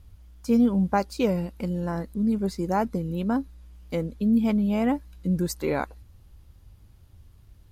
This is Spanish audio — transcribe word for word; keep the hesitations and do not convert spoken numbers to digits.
Tiene un bachiller en la Universidad de Lima en Ingeniería Industrial.